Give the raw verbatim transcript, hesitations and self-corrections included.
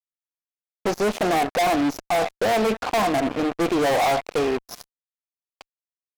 Position on guns are fairly common in video arcades.